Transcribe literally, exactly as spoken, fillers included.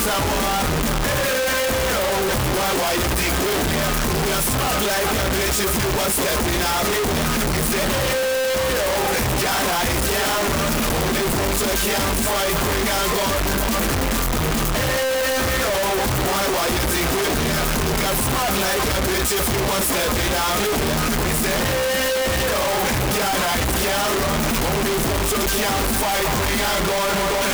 Why, why you think we we are stuck like a bitch if you are stepping out here? You say, hey, oh, God, I can't only folks I can't fight, bring a gun. Hey, oh, why, why you think we we are stuck like a bitch if you are stepping out here? You say, hey, oh, God, I can't only folks I can't fight, bring a gun.